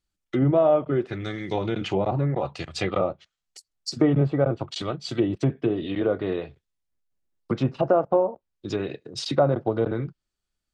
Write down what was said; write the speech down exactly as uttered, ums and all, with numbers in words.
음악을 듣는 거는 좋아하는 것 같아요. 제가 집에 있는 시간은 적지만 집에 있을 때 유일하게 굳이 찾아서 이제 시간을 보내는